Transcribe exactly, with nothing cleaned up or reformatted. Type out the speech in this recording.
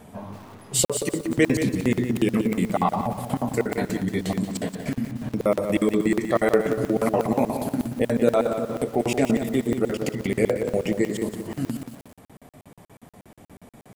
Substitute basically the calm after activation, they will be tired, worn out almost, and uh, the coach can make it rest to play, motivate you.